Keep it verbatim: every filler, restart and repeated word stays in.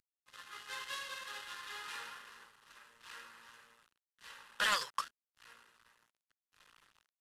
Пролог.